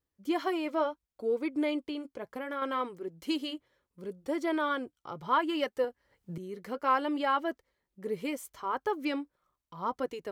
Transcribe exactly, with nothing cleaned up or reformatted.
अद्य एव COVID nineteen प्रकरणानां वृद्धिः वृद्धजनान् अभाययत्, दीर्घकालं यावत् गृहे स्थातव्यम् आपतितम्।